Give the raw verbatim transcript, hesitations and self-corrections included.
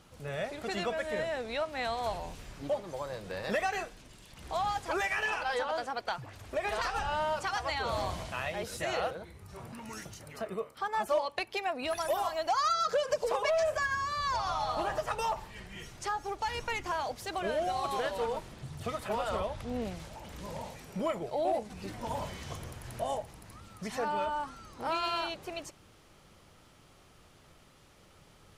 네. 이렇게 되면 위험해요. 이거는 어? 뭐가 되는데? 레가르! 어, 잡... 레가르! 잡았다, 잡았다, 잡았다. 레가르 잡아! 잡았네요. 나이스. 나이스. 자, 이거 하나 가서... 더 뺏기면 위험한 어? 상황이었는데, 어! 그런데 공을 뺏겼어요! 도대체 잡아! 자, 앞으로 빨리빨리 다 없애버려야죠. 오, 저거 저격 잘 맞춰요. 음. 뭐야, 이거? 오! 어! 위치 안 좋아요? 우리 아. 팀이